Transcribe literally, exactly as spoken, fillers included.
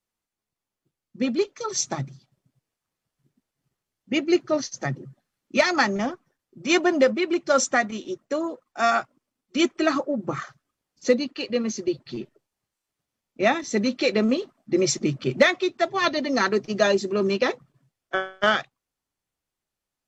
biblical study. Biblical study. Yang mana dia benda biblical study itu uh, dia telah ubah sedikit demi sedikit. Ya, sedikit demi demi sedikit. Dan kita pun ada dengar dua tiga hari sebelum ni kan. Uh,